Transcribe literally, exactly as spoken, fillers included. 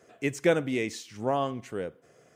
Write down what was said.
It's going to be a strong trip